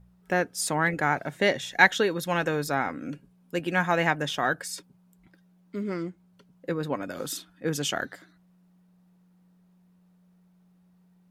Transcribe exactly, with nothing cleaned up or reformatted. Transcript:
that Soren got a fish. Actually, it was one of those, um, like, you know how they have the sharks? Mm-hmm. It was one of those. It was a shark.